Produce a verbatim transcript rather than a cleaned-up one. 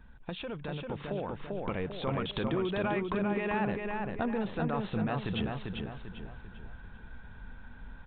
I should have done it before, before, but I had so much to do that I couldn't get at it. I'm going to send off some messages.